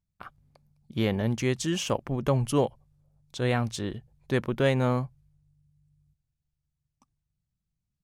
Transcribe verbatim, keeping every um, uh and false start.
也能觉知手部动作，这样子对不对呢？